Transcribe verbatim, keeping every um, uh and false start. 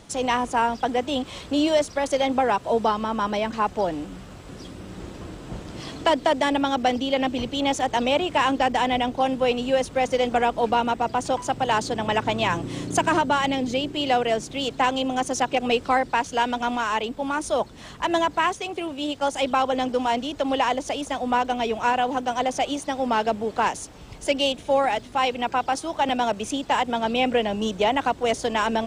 Sa inaasahang pagdating ni U S President Barack Obama mamayang hapon. Tad-tad na ng mga bandila ng Pilipinas at Amerika ang dadaanan ng convoy ni U S President Barack Obama papasok sa palasyo ng Malacanang. Sa kahabaan ng J P Laurel Street, tanging mga sasakyang may car pass lamang ang maaaring pumasok. Ang mga passing through vehicles ay bawal nang dumaan dito mula alas sais ng umaga ngayong araw hanggang alas sais ng umaga bukas. Sa Gate four at five napapasukan ng mga bisita at mga miyembro ng media, nakapwesto na ang mga